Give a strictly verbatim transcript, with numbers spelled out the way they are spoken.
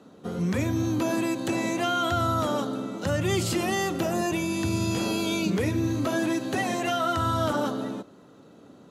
मिंबर तेरा अर्शे बरी, मिंबर तेरा